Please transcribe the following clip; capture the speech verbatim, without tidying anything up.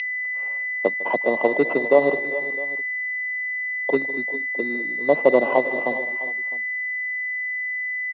طب حتى انا خبطت في ظهري كنت كنت المطلب انا حافظه